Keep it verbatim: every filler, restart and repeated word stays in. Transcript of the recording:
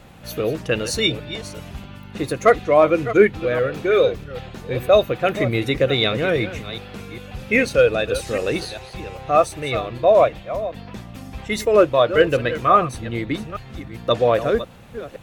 Tennessee. She's a truck-driving, boot-wearing girl who fell for country music at a young age. Here's her latest release, Pass Me On By. She's followed by Brenda McMahon's newbie, The White Hope,